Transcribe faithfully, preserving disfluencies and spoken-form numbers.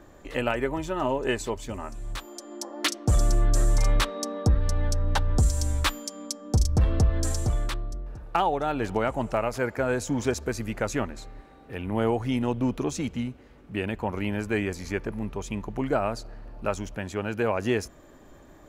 El aire acondicionado es opcional. Ahora les voy a contar acerca de sus especificaciones. El nuevo Hino Dutro City viene con rines de diecisiete punto cinco pulgadas, las suspensiones de Ballesta,